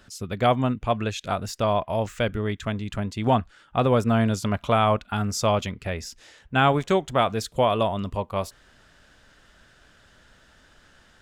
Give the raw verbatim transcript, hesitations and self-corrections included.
that the government published at the start of February twenty twenty-one, otherwise known as the McLeod and Sargent case. Now, we've talked about this quite a lot on the podcast.